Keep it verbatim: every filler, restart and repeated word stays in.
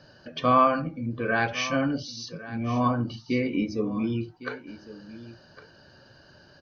Turn interactions. Neon decay is a weak